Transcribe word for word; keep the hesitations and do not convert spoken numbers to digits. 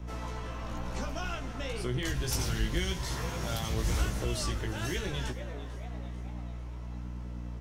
So here, this is very good. Uh, we're gonna go seek. I really need to.